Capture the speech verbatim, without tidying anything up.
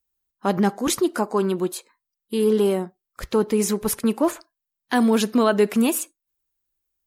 Однокурсник какой-нибудь? Или кто-то из выпускников? А может, молодой князь?